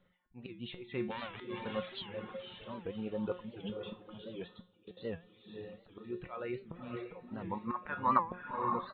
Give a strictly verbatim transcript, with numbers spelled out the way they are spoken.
Mówię, w dzisiejszej błędnej odcinek, pewnie nie wiem do końca czego się pokaże, jest z tego jutro, ale jest to nieistotne, bo na pewno na pewno